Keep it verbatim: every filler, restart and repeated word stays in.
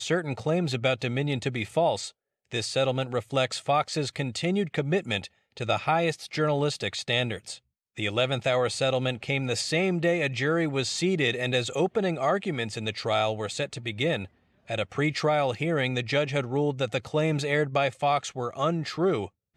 certain claims about Dominion to be false. This settlement reflects Fox's continued commitment to the highest journalistic standards. The eleventh hour settlement came the same day a jury was seated and as opening arguments in the trial were set to begin. At a pretrial hearing, the judge had ruled that the claims aired by Fox were untrue.